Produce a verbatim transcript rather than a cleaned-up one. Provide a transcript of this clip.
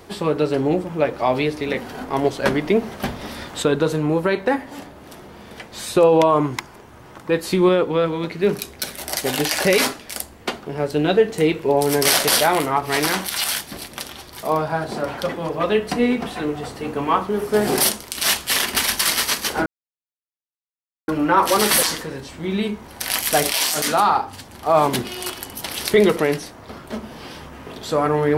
so it doesn't move, like obviously like almost everything, so it doesn't move right there. So um let's see what, what, what we can do. Get this tape. It has another tape. Oh, I'm not gonna take that one off right now. Oh, it has a couple of other tapes. Let me just take them off real quick. I do not want to touch it because it's really like a lot um fingerprints, so I don't really